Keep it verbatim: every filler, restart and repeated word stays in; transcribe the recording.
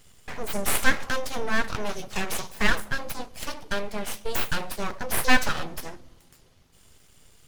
Sind Stadtente, nordamerikanische Pfeifente, Krickente, Spießente und Schlatterente.